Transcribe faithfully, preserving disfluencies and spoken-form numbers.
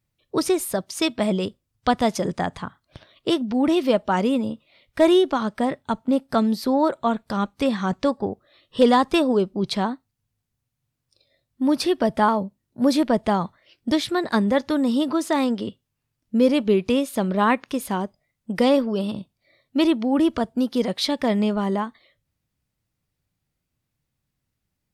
उसे सबसे पहले पता चलता था। एक बूढ़े व्यापारी ने करीब आकर अपने कमजोर और कांपते हाथों को हिलाते हुए पूछा, मुझे बताओ, मुझे बताओ, दुश्मन अंदर तो नहीं घुस आएंगे? मेरे बेटे सम्राट के साथ गए हुए हैं। मेरी बूढ़ी पत्नी की रक्षा करने वाला